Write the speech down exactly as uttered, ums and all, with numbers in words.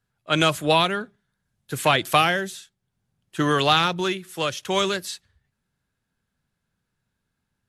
enough water to fight fires, to reliably flush toilets,